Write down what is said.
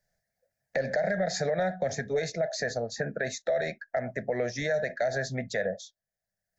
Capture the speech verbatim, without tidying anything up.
El carrer Barcelona constitueix l'accés al centre històric amb tipologia de cases mitgeres.